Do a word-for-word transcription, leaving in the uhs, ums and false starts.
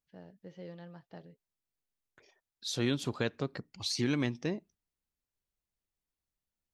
O sea, desayunar más tarde. Soy un sujeto que posiblemente